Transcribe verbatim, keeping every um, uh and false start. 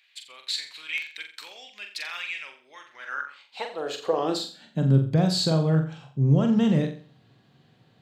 books, including the Gold Medallion Award winner Hitler's Cross and the bestseller One Minute